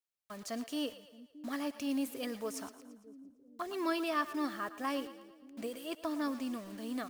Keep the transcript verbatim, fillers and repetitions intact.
भन्छन् कि मलाई टेनिस एल्बो छ अनि मैले आफ्नो हातलाई धेरै तनाउ दिनु हुँदैन।